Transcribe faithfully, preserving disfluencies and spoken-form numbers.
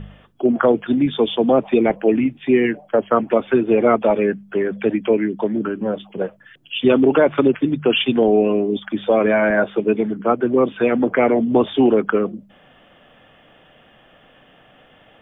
cum că au trimis o somație la poliție ca să amplaseze radare pe teritoriul comunei noastre. Și i-am rugat să ne trimită și nouă scrisoarea aia să vedem într-adevăr, să ia măcar o măsură că